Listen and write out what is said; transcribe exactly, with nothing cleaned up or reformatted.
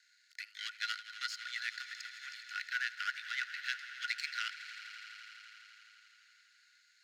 噶啦，咁啊，所以咧今日就歡迎大家咧打電話入嚟咧同我哋傾下。